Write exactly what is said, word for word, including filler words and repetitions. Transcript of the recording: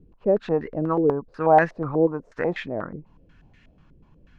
catch it in the loop so as to hold it stationary.